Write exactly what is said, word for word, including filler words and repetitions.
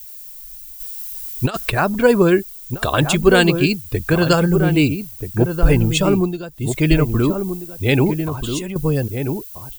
నా cab driver కాంచీపురానికి దగ్గర దారిలో నుండి ముప్పై నిమిషాల ముందుగా తీసుకెళ్లినప్పుడు నేను ఆశ్చర్యపోయాను. నేను